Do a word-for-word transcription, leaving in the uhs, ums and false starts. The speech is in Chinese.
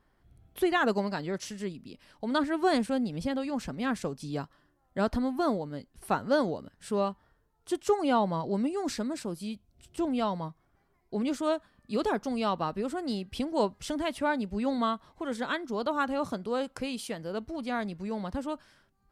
最大的给我们感觉是嗤之以鼻。我们当时问说你们现在都用什么样手机啊？然后他们问我们，反问我们说这重要吗？我们用什么手机重要吗？我们就说有点重要吧，比如说你苹果生态圈你不用吗？或者是安卓的话它有很多可以选择的部件你不用吗？他说